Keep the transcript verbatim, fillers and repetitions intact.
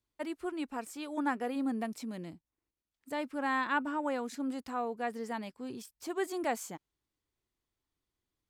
दावबायारिफोरनि फारसे अनागारि मोन्दांथि मोनो, जायफोरा आबहावायाव सोमजिथाव गाज्रि जानायखौ इसेबो जिंगा सिया!